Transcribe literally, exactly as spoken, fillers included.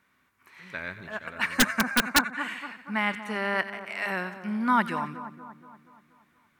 De, nincs ellen. Mert ö, ö, nagyon